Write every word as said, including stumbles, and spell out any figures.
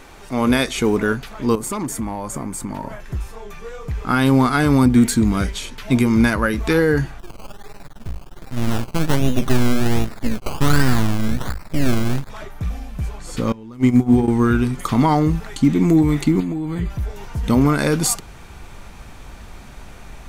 on that shoulder. A little something small, something small. I ain't want I ain't want to do too much. And give him that right there. And I think I need to go with the crown here. So let me move over to, come on, keep it moving, keep it moving. Don't want to add the